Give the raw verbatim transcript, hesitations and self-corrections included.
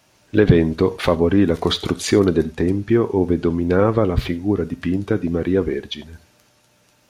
L'evento favorì la costruzione del tempio ove dominava la figura dipinta di Maria Vergine.